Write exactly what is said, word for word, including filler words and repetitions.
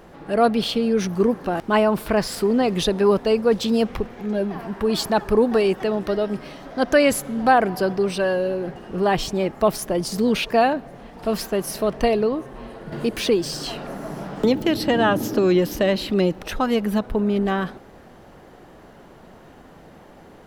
Robi się już grupa, mają frasunek, żeby o tej godzinie pójść na próbę i temu podobnie. No to jest bardzo duże właśnie powstać z łóżka, powstać z fotelu i przyjść. Nie pierwszy raz tu jesteśmy. Człowiek zapomina